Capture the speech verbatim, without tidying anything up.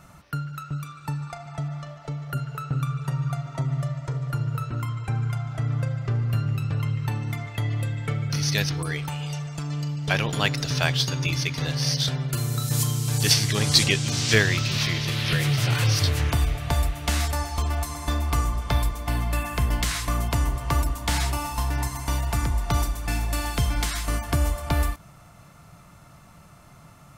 These guys worry me. I don't like the fact that these exist. This is going to get very confusing very fast.